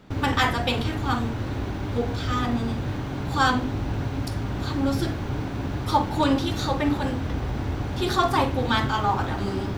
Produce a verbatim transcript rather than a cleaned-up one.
มันอาจจะเป็นแค่ความผูกพันความความรู้สึกขอบคุณที่เขาเป็นคนที่เข้าใจปูมาตลอดอะมึง